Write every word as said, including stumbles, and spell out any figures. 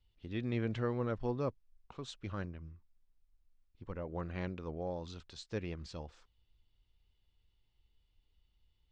He didn't even turn when I pulled up, close behind him. He put out one hand to the wall as if to steady himself.